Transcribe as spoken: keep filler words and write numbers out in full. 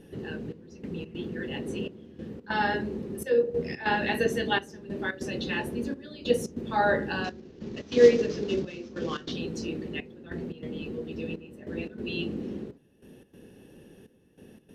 uh, members of the community here at Etsy. Um, so, uh, as I said last time with the Fireside Chats, these are really just part of a series of some new ways we're launching to connect with our community. We'll be doing these every other week.